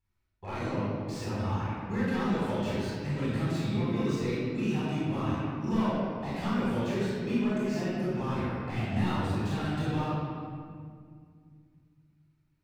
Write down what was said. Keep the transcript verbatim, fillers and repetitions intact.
Why, hello, Sell High. We're Condo Vultures, and when it comes to your real estate, we help you buy low. At Condo Vultures, we represent the buyer, and now's the time to buy.